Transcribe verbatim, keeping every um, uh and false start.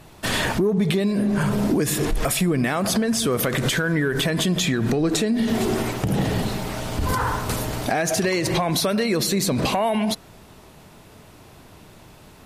We will begin with a few announcements, so if I could turn your attention to your bulletin. As today is Palm Sunday, you'll see some palms